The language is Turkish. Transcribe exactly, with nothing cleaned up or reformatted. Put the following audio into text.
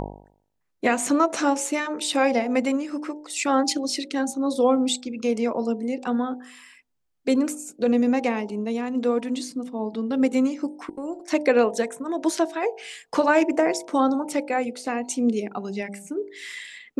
Ya sana tavsiyem şöyle, medeni hukuk şu an çalışırken sana zormuş gibi geliyor olabilir ama benim s- dönemime geldiğinde yani dördüncü sınıf olduğunda medeni hukuku tekrar alacaksın ama bu sefer kolay bir ders puanımı tekrar yükselteyim diye alacaksın.